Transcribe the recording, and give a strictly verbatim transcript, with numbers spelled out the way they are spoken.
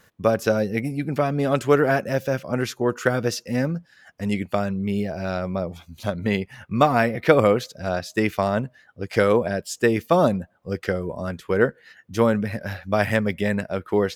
But uh, you can find me on Twitter at ff underscore Travis M. And you can find me, uh, my, not me, my co-host, uh, Stefan Leco at Stefan Leco on Twitter. Joined by him again, of course,